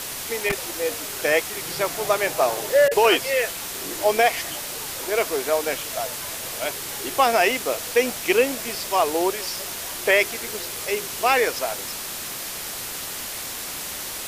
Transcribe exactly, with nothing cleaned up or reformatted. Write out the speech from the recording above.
Eminentemente técnico, isso é fundamental. Dois, honesto. Primeira coisa é a honestidade. Né? E Parnaíba tem grandes valores técnicos em várias áreas.